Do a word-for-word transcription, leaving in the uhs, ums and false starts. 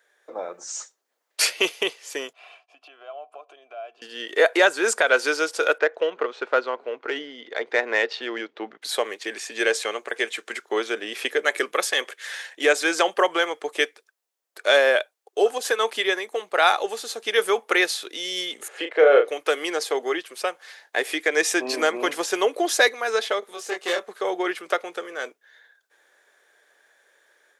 Sim. Se tiver uma oportunidade de... E, e às vezes, cara, às vezes você até compra, você faz uma compra e a internet e o YouTube, principalmente, eles se direcionam para aquele tipo de coisa ali e fica naquilo para sempre. E às vezes é um problema, porque é, ou você não queria nem comprar, ou você só queria ver o preço e fica, contamina seu algoritmo, sabe? Aí fica nessa uhum. dinâmica onde você não consegue mais achar o que você quer porque o algoritmo tá contaminado.